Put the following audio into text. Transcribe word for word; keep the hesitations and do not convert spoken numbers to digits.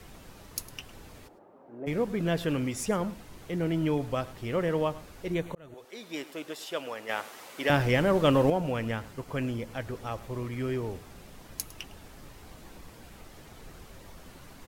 Nairobi National Museum ino ni nyumba kirorerwa iria koragwo igitwo indo cia mwanya iraheana rugano rwa mwanya rukoniye andu a bururi uyu.